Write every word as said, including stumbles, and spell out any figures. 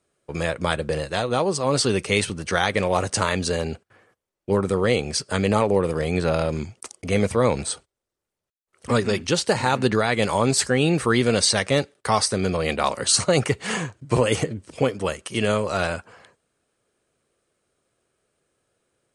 might have been it. That that was honestly the case with the dragon a lot of times in Lord of the Rings. I mean, not Lord of the Rings, um, Game of Thrones. Like, like just to have the dragon on screen for even a second cost them a million dollars. Like, point blank, you know. Uh,